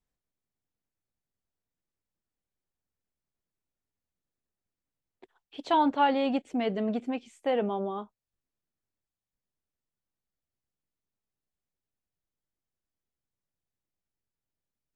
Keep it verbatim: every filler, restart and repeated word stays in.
Hiç Antalya'ya gitmedim. Gitmek isterim ama.